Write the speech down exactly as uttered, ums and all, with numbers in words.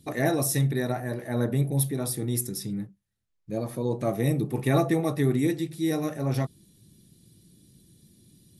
ela sempre era, ela, ela é bem conspiracionista, assim, né? Daí ela falou, tá vendo? Porque ela tem uma teoria de que ela, ela já